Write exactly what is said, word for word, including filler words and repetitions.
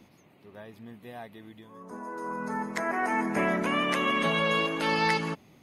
तो गाइस मिलते हैं आगे वीडियो में।